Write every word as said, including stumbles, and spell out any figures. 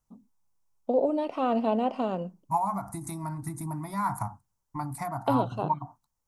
โอ้โอ้น่าทานค่ะน่าทานเพราะว่าแบบจริงๆมันจริงๆมันไม่ยากครับมันแค่แบบเออค่ะทำพวก